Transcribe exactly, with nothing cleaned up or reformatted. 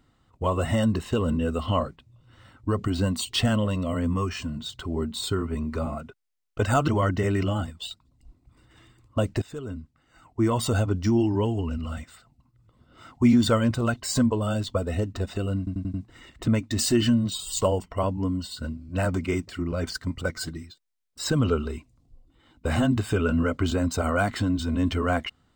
while the hand tefillin near the heart represents channeling our emotions towards serving God. But how do our daily lives? Like tefillin, we also have a dual role in life. We use our intellect, symbolized by the head tefillin, to make decisions, solve problems, and navigate through life's complexities. Similarly, the hand tefillin represents our actions and interactions,